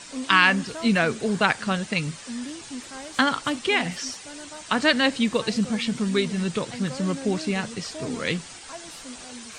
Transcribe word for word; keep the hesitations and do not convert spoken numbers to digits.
and, you know, all that kind of thing. And I guess, I don't know if you got this impression from reading the documents and reporting out this story,